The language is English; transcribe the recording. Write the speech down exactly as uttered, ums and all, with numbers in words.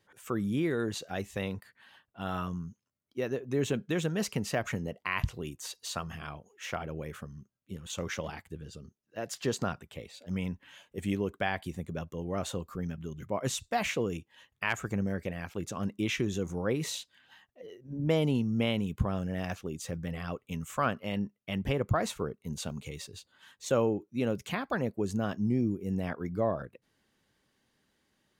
for years, I think, um, yeah, th- there's a there's a misconception that athletes somehow shied away from, you know, social activism. That's just not the case. I mean, if you look back, you think about Bill Russell, Kareem Abdul-Jabbar, especially African-American athletes on issues of race. Many, many prominent athletes have been out in front and and paid a price for it in some cases. So, you know, Kaepernick was not new in that regard.